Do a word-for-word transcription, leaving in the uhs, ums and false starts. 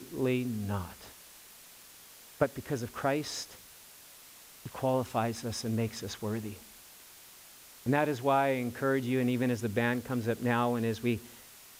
Absolutely not. But because of Christ, He qualifies us and makes us worthy. And that is why I encourage you, and even as the band comes up now and as we